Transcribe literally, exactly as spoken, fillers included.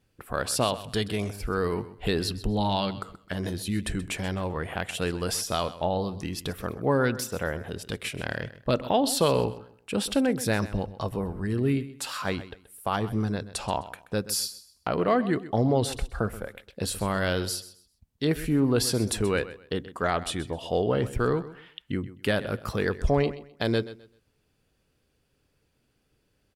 for ourselves, digging through his blog and his YouTube channel where he actually lists out all of these different words that are in his dictionary. But also just an example of a really tight five-minute talk that's, I would argue, almost perfect as far as if you listen to it, it grabs you the whole way through. You get a clear point, and it